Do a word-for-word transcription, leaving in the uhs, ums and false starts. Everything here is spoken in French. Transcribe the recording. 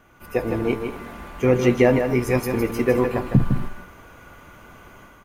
Terminé, George Egan exerce le métier d'avocat.